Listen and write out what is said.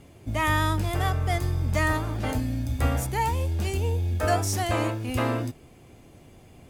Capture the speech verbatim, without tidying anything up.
Down and up and down and stay the same.